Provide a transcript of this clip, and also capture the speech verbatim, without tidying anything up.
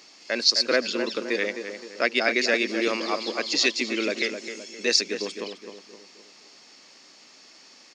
And subscribe जरूर करते रहें ताकि आगे से आगे वीडियो हम आपको अच्छी से अच्छी वीडियो लाके दे सके दोस्तों।